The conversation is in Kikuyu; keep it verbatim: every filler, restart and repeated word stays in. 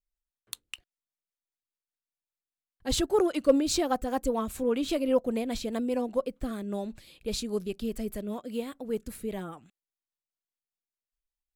Cukuru ikumi cia gatagati wa bururi ciagĩrĩirwo kũneana ciana mĩrongo ĩtano iria cigũthiĩ kĩhĩtahĩtano gĩa gwĩtubĩra.